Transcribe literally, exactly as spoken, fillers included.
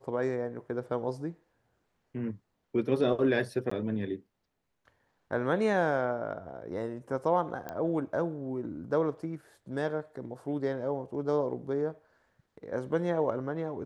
طبيعية يعني وكده، فاهم قصدي؟ امم كنت مثلا اقول لي عايز تسافر المانيا ليه؟ ألمانيا، يعني انت طبعا أول أول دولة بتيجي في دماغك المفروض، يعني أول ما تقول دولة أوروبية، اسبانيا او المانيا او